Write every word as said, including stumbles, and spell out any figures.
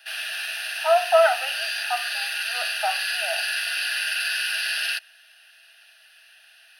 How far away is Hawkins Road from here?